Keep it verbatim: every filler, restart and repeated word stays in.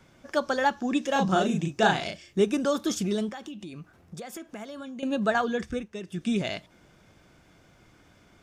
का पलड़ा पूरी तरह भारी दिखता है। लेकिन दोस्तों श्रीलंका की टीम जैसे पहले वनडे में बड़ा उलटफेर कर चुकी है,